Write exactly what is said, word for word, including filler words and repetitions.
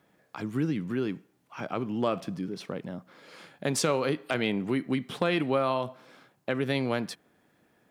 I really, really, I, I would love to do this right now. And so, I, I mean, we, we played well. Everything went